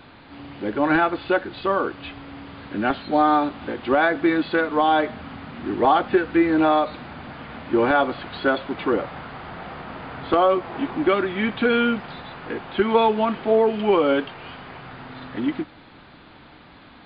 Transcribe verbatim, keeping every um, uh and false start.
they're going to have a second surge. And that's why that drag being set right, your rod tip being up, you'll have a successful trip. So you can go to YouTube at two oh one four Wood, and you can